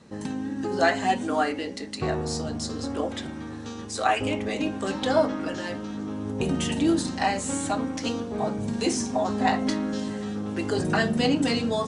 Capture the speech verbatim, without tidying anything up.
Because I had no identity, I was so-and-so's daughter. So I get very perturbed when I'm introduced as something or this or that, because I'm very, very more